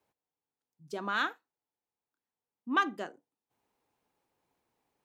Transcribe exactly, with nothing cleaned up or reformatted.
Jama Maggal.